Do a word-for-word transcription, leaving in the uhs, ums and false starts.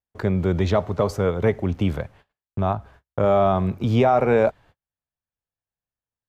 când deja puteau să recultive. Da? Iar